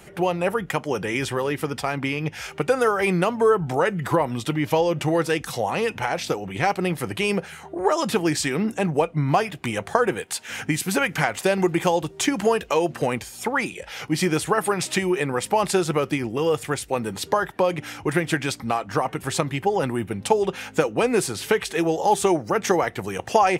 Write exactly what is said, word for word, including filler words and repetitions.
one every couple of days really for the time being, but then there are a number of breadcrumbs to be followed towards a client patch that will be happening for the game relatively soon and what might be a part of it. The specific patch then would be called two point oh point three. We see this reference to in responses about the Lilith Resplendent Spark bug, which makes her just not drop it for some people, and we've been told that when this is fixed it will also retroactively apply